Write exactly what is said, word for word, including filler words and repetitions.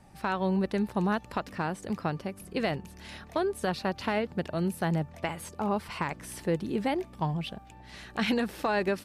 Erfahrungen mit dem Format Podcast im Kontext Events. Und Sascha teilt mit uns seine Best-of-Hacks für die Eventbranche. Eine Folge